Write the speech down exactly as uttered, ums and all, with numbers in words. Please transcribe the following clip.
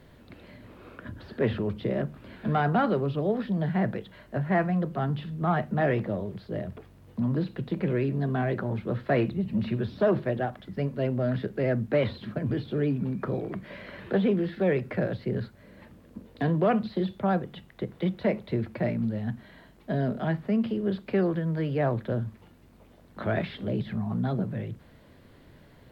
special chair, and my mother was always in the habit of having a bunch of my marigolds there. On this particular evening, the marigolds were faded, and she was so fed up to think they weren't at their best when Mister Eden called. But he was very courteous. And once his private de- detective came there, uh, I think he was killed in the Yalta crash later on, another very...